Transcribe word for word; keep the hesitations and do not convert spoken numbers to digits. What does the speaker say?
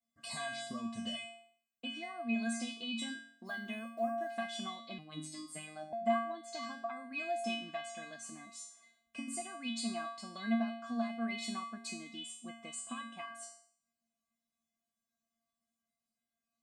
cash flow today. If you're a real estate agent, lender, or professional in Winston-Salem that wants to help our real estate investor listeners, consider reaching out to learn about collaboration opportunities with this podcast.